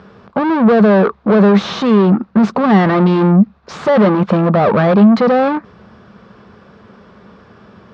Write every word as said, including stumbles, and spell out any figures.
Only whether, whether she, Miss Gwen, I mean, said anything about writing today?